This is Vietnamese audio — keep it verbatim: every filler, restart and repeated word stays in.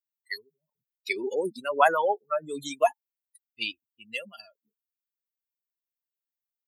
kiểu kiểu ối chị nó quá lố, nó vô duyên quá. Thì thì nếu mà